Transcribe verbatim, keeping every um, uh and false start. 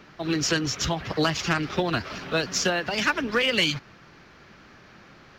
Tomlinson's top left-hand corner. But uh, they haven't really